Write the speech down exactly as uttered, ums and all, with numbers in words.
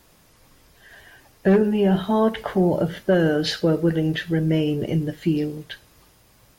Only a hard core of Boers were willing to remain in the field.